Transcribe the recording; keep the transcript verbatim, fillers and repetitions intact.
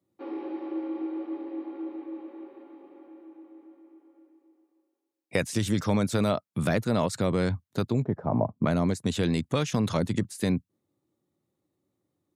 Herzlich willkommen zu einer weiteren Ausgabe der Dunkelkammer. Mein Name ist Michael Nickbosch und heute gibt es den